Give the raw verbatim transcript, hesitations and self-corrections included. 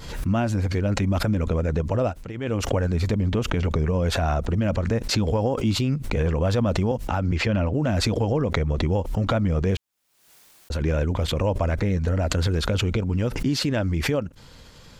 más decepcionante imagen de lo que va de temporada. Primeros cuarenta y siete minutos, que es lo que duró esa primera parte, sin juego y sin, que es lo más llamativo, ambición alguna, sin juego, lo que motivó un cambio de salida de Lucas Torró para que entrara tras el descanso Iker Muñoz, y sin ambición.